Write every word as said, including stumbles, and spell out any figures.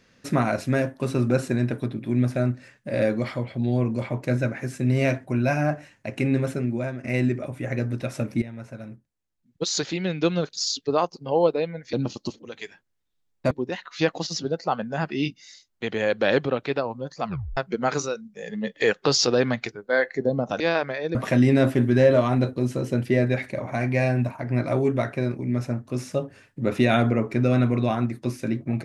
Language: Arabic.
اسمع اسماء القصص بس اللي انت كنت بتقول مثلا آه، جحا والحمار، جحا وكذا، بحس ان هي كلها اكن مثلا جواها مقالب او في حاجات بتحصل فيها مثلا. بص، في من ضمن القصص بتاعته ان هو دايما فيلم في الطفوله كده وضحك فيها، قصص بنطلع منها بايه، ب- ب- بعبره كده، او بنطلع منها بمغزى. يعني من- القصه دايما كده، ده كده دايما فيها طب مقالب. خلينا في البداية، لو عندك قصة مثلا فيها ضحك أو حاجة نضحكنا الأول، بعد كده نقول مثلا قصة يبقى فيها عبرة وكده، وأنا برضو عندي قصة ليك ممكن